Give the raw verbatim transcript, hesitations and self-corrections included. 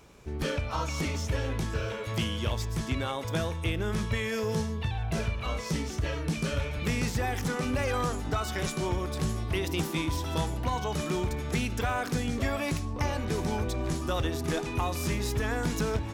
De assistenten. Wie jast die naald wel in een piel? De assistenten. Wie zegt er nee hoor, dat is geen sport, is niet vies van plas of bloed. Wie draagt een jurk en de hoed? Dat is de assistente.